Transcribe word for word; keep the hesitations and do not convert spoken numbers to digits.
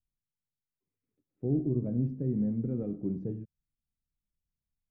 Fou organista i membre del Consell